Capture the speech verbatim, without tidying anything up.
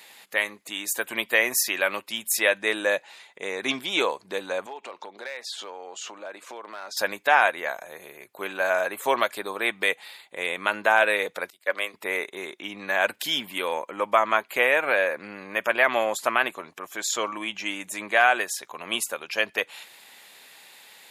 emittenti statunitensi la notizia del eh, rinvio del voto al Congresso sulla riforma sanitaria, eh, quella riforma che dovrebbe eh, mandare praticamente eh, in archivio l'Obamacare. Mm, ne parliamo stamani con il professor Luigi Zingales, economista, docente